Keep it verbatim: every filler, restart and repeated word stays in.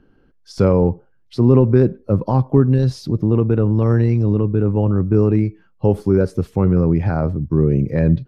So just a little bit of awkwardness with a little bit of learning, a little bit of vulnerability. Hopefully that's the formula we have brewing. And